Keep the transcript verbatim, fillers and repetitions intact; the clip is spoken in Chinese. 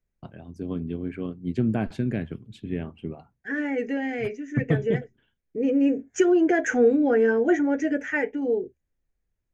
啊，然后最后你就会说你这么大声干什么？是这样是吧？哎，对，就是感觉你你就应该宠我呀，为什么这个态度？